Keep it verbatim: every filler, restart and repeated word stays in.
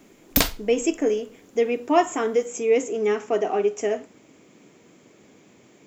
Basically, the report sounded serious enough for the auditor